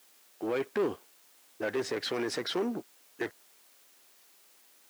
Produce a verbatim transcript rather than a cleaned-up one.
y two, that is x one is x one,